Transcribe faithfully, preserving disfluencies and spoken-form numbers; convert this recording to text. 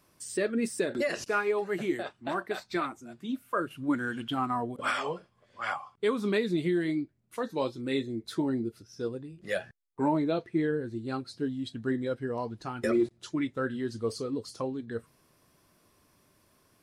seventy-seven. Yes. This guy over here, Marcus Johnson, the first winner of the John R. Wooden Wow. Award. Wow. It was amazing hearing, first of all, it's amazing touring the facility. Yeah. Growing up here as a youngster, you used to bring me up here all the time. Yep. twenty, thirty years ago, so it looks totally different.